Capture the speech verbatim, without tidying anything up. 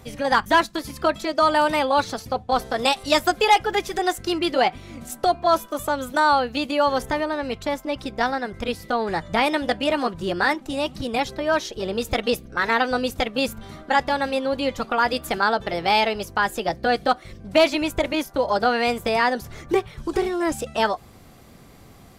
izgleda. Zašto si skočio dole, ona je loša sto posto. Ne, ja sam ti rekao da će da nas kimbiduje. sto posto sam znao, vidi ovo, stavila nam je chest neki, dala nam tri stona. Daje nam da biramo dijamanti neki, nešto još, ili mister Beast. Ma naravno mister Beast, brate, on nam je nudio čokoladice malo pre, veruj mi, spasi ga, to je to. Beži mister Beastu od ove Wednesday Addams. Ne, udarila nas je, evo.